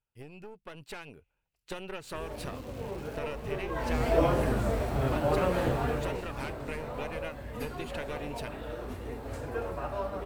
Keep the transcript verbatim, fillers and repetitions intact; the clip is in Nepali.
हिन्दू पञ्चाङ्ग चन्द्र सौर छ, तर धेरै चाड पञ्चाङ्ग चन्द्रभाग प्रयोग गरेर निर्दिष्ट गरिन्छन्।